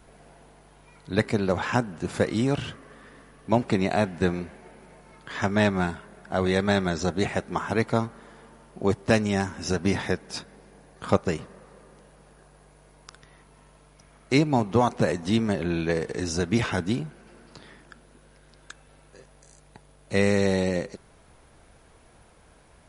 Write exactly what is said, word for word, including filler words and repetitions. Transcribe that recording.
لكن لو حد فقير ممكن يقدم حمامة أو يمامة ذبيحة محرقة والتانية ذبيحة خطية. ايه موضوع تقديم الذبيحة دي؟ آه